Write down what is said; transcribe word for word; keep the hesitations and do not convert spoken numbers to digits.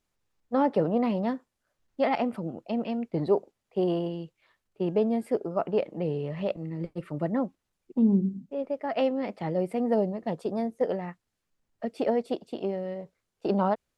Nó là kiểu như này nhá, nghĩa là em phỏng em em tuyển dụng thì thì bên nhân sự gọi điện để hẹn lịch phỏng vấn không? Ừ. Thế, thế các em lại trả lời ranh rời với cả chị nhân sự là ơ chị ơi chị chị chị nói